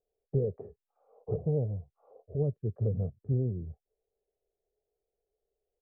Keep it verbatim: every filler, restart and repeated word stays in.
stick. Oh, what's it gonna be?